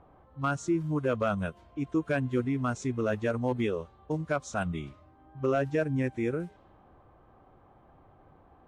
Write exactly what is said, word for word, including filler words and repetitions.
Masih muda banget, itu kan Jody masih belajar mobil, ungkap Sandi. Belajar nyetir?